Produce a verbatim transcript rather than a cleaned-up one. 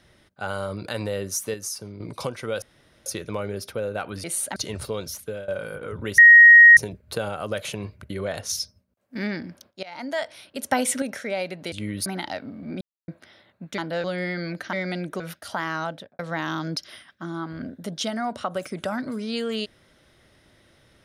Um, and there's there's some controversy at the moment as to whether that was to influence the recent uh, election in the U S. Mm, yeah, and the, it's basically created this Use. I mean, uh, kind of gloom, gloom and gloom cloud around um, the general public who don't really